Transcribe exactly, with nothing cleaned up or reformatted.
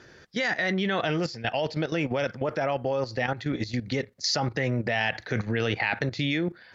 Yeah, and you know, and listen, ultimately what what that all boils down to is you get something that could really happen to you,